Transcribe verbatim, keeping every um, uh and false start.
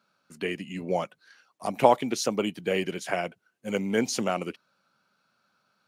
day that you want. I'm talking to somebody today that has had an immense amount of the